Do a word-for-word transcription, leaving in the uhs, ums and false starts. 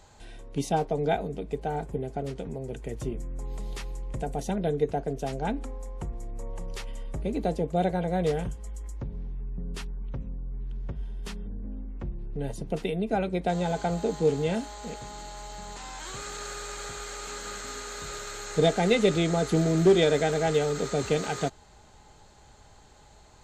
bisa atau enggak untuk kita gunakan untuk menggergaji. Kita pasang dan kita kencangkan. Oke, kita coba rekan-rekan ya. Nah, seperti ini kalau kita nyalakan untuk bornya, gerakannya jadi maju mundur ya rekan-rekan ya untuk bagian adaptor.